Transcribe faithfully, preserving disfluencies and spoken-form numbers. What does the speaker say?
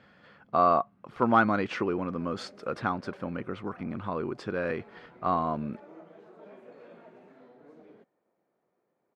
uh, for my money, truly one of the most uh, talented filmmakers working in Hollywood today. Um,